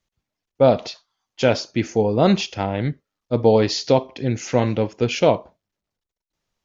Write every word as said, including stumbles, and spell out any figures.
But just before lunchtime, a boy stopped in front of the shop.